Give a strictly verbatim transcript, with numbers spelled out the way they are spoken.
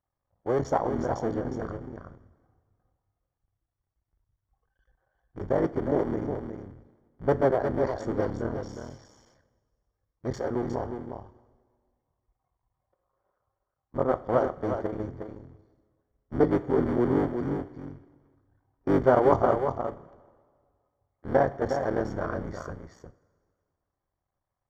ويسع الناس جميعا. لذلك المؤمن بدل أن يحسد الناس يسأل الله. مرة قرأت بيتين: ملك الملوك إذا وهب لا تسألن عن السبب.